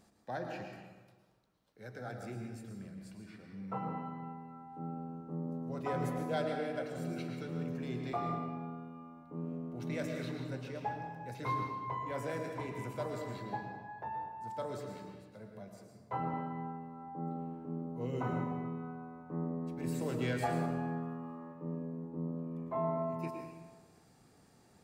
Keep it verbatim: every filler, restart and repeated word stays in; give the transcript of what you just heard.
Пальчик — это отдельный инструмент, слышим. Вот я без педали играю, так что слышно, что это не флейты. Потому что я слежу, зачем? Я слежу. Я за этой флейтой, за второй слежу. За второй слежу, с вторым пальцем. Ой. Теперь соль диез.